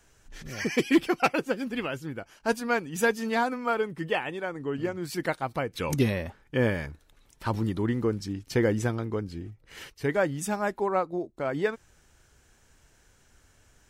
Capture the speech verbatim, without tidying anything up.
네. 이렇게 말하는 사진들이 많습니다. 하지만 이 사진이 하는 말은 그게 아니라는 걸 이한우 씨가 간파했죠. 예. 예. 다분히 노린 건지, 제가 이상한 건지, 제가 이상할 거라고, 그러니까 이한우